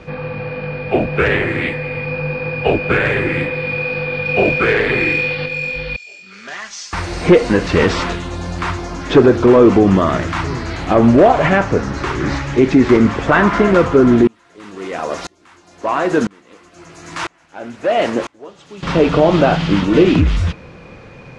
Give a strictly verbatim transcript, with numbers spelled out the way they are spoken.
Obey. Obey. Obey. Mass hypnotist to the global mind. And what happens is, it is implanting a belief in reality by the minute, and then, once we take on that belief,